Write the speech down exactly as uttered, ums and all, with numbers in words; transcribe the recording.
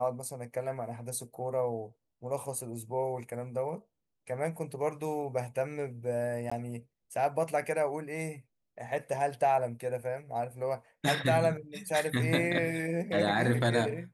اقعد مثلا اتكلم عن احداث الكوره وملخص الاسبوع والكلام دوت. كمان كنت برضو بهتم ب يعني ساعات بطلع كده اقول ايه، حته هل تعلم كده، فاهم؟ عارف اللي هو هل تعلم ان مش عارف انا عارف انا ايه.